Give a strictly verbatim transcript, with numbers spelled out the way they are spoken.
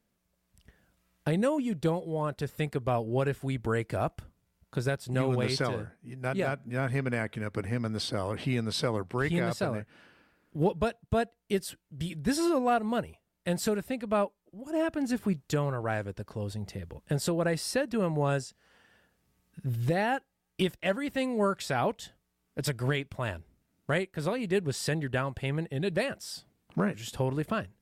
I know you don't want to think about what if we break up, because that's no you way and the seller. to... Not, yeah. not, not him and Accunet, but him and the seller. He and the seller break he up. And the seller. And they... well, but but it's this is a lot of money. And so to think about, what happens if we don't arrive at the closing table? And so what I said to him was that if everything works out, it's a great plan, right? Because all you did was send your down payment in advance. Right. Which is totally fine.